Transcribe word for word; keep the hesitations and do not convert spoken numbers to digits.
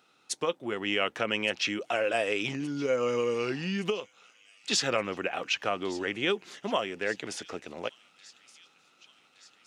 Facebook, where we are coming at you live. Just head on over to Out Chicago Radio, and while you're there, give us a click and a like.